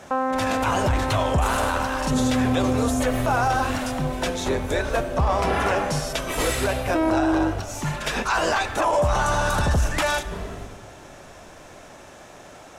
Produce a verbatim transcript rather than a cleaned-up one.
I like to watch le Lucifer, j'ai vu le pendre with le canvas. I like to watch.